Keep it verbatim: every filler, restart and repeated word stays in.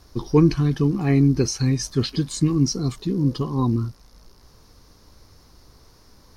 Grundhaltung ein, das heißt, wir stützen uns auf die Unterarme.